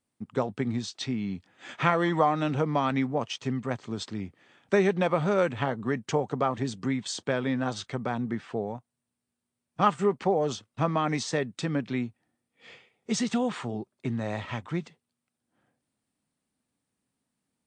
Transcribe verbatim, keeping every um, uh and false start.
gulping his tea. Harry, Ron, and Hermione watched him breathlessly. They had never heard Hagrid talk about his brief spell in Azkaban before. After a pause, Hermione said timidly, "Is it awful in there, Hagrid?"